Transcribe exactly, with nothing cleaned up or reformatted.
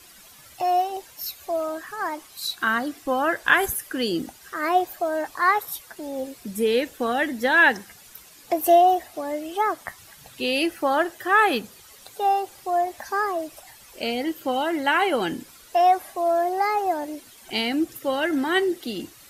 H for heart. I for ice cream. I for ice cream. J for jug. J for jug. K for kite. K for kite. L for lion. L for lion. M for monkey.